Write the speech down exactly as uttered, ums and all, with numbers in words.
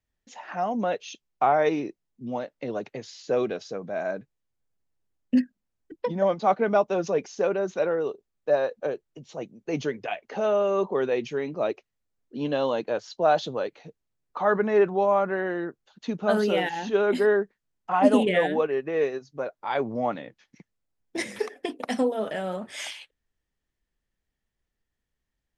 It's how much I want a, like, a soda so bad. You know, I'm talking about those, like, sodas that are that, uh, it's like they drink Diet Coke or they drink, like, you know, like, a splash of, like, carbonated water, two Oh, pumps of yeah. sugar. I don't know Yeah. what it is, but I want it. LOL.